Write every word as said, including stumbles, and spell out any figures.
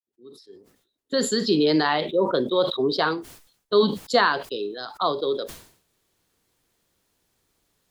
扶持。这十几年来，有很多同乡都嫁给了澳洲的。